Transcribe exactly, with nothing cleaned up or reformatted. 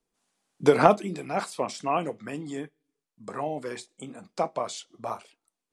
Der hat yn de nacht fan snein op moandei brân west yn in tapasbar.